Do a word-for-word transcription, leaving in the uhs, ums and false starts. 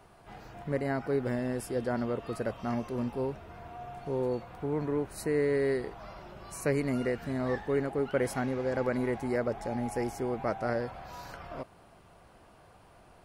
मेरे यहाँ कोई भैंस या जानवर कुछ रखना हो तो उनको वो पूर्ण रूप से सही नहीं रहते हैं और कोई ना कोई परेशानी वगैरह बनी रहती है या बच्चा नहीं सही से हो पाता है।